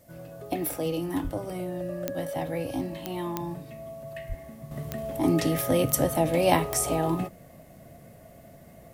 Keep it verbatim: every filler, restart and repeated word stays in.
inflating that balloon with every inhale and deflates with every exhale.